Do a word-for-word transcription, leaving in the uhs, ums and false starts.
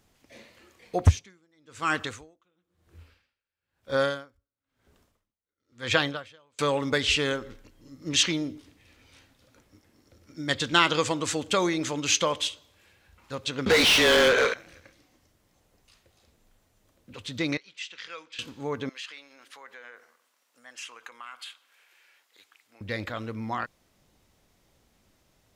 opstuwen in de vaart der volkeren. Uh, we zijn daar zelf wel een beetje, misschien met het naderen van de voltooiing van de stad, dat er een beetje, uh, dat de dingen iets te groot worden misschien voor de menselijke maat. Ik moet denken aan de markt.